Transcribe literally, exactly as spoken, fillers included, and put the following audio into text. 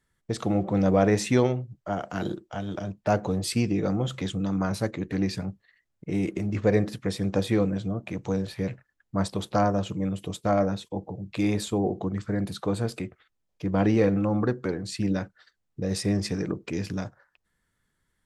Es como que una variación a- al, al, al taco en sí, digamos, que es una masa que utilizan eh, en diferentes presentaciones, ¿no? Que pueden ser más tostadas o menos tostadas, o con queso, o con diferentes cosas que, que varía el nombre, pero en sí la, la esencia de lo que es la,